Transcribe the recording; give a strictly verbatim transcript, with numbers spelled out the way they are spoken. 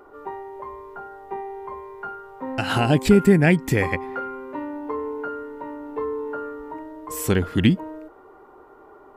開けてないって。それ振り？